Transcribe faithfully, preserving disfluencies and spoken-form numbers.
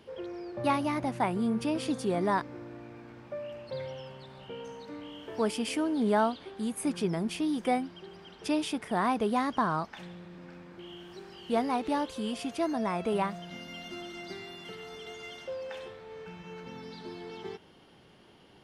丫丫的反应真是绝了。我是淑女哟，一次只能吃一根，真是可爱的鸭宝。原来标题是这么来的呀。